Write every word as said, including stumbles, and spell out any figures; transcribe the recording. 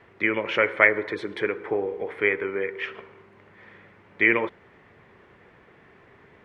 Do not show favoritism to the poor or fear the rich. Do not